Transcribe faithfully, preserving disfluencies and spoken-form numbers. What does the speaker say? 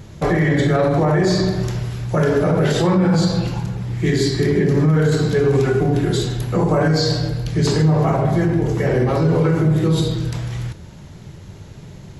En Ciudad Juárez, cuarenta personas este, en uno de, de los refugios. Ciudad Juárez es tema aparte porque además de los refugios